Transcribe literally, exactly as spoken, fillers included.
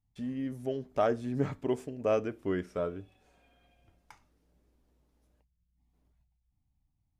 de vontade de me aprofundar depois, sabe?